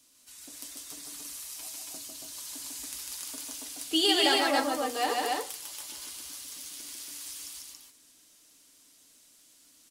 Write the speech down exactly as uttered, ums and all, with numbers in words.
தீய விடாம வதக்குங்க.